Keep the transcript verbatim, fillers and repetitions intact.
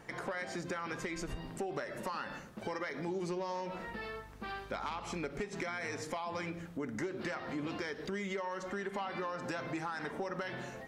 crashes down and takes a fullback. Fine. Quarterback moves along. The option, the pitch guy is following with good depth. You look at three yards, three to five yards depth behind the quarterback.